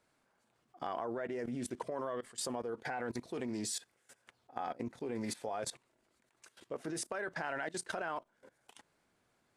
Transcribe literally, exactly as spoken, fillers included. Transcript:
uh, already. I've used the corner of it for some other patterns, including these, uh, including these flies. But for this spider pattern, I just cut out